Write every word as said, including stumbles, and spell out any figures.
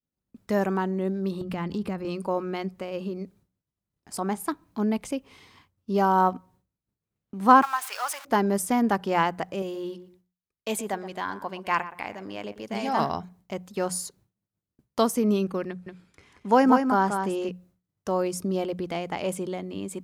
törmännyt mihinkään ikäviin kommentteihin somessa onneksi. Ja varmasti osittain myös sen takia, että ei esitä mitään kovin kärkkäitä mielipiteitä. Joo. Että jos tosi niin kuin voimakkaasti toisi mielipiteitä esille, niin sit